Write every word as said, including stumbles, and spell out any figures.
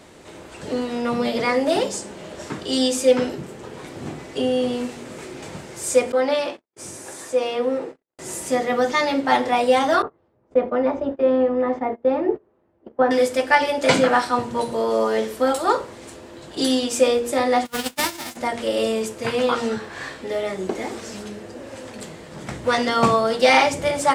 no muy grandes y se, y se pone, se, se rebozan en pan rallado, se pone aceite en una sartén y cuando esté caliente se baja un poco el fuego y se echan las bolitas hasta que estén doraditas. Cuando ya estén sacadas,